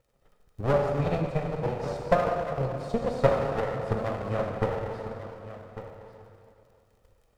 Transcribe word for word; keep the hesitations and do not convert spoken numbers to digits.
was leading to a spike in suicide rates among young boys.